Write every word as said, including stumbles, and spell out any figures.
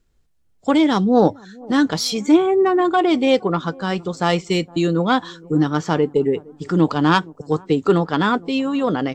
これらも、なんか自然な流れで、この破壊と再生っていうのが促されてる、いくのかな、起こっていくのかなっていうようなね、